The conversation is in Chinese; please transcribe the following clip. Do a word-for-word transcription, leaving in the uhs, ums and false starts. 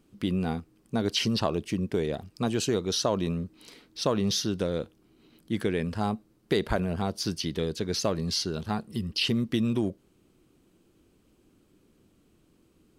兵啊，那个清朝的军队啊，那就是有个少林少林寺的一个人，他背叛了他自己的这个少林寺，他引清兵入